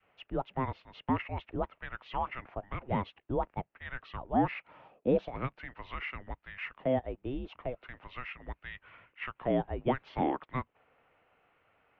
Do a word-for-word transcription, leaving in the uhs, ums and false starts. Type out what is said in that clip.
sports medicine specialist, orthopedic surgeon from Midwest Orthopedics at Rush, also head team physician with the Chicago Bulls, co-team physician with the Chicago White Sox. Now,